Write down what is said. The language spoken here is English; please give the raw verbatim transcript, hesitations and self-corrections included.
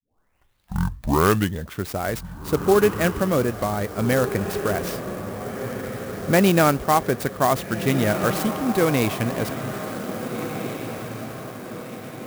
Rebranding exercise supported and promoted by American Express. Many nonprofits across Virginia are seeking donation as